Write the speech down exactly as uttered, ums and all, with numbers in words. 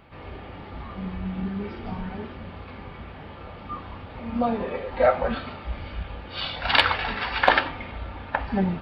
My camera.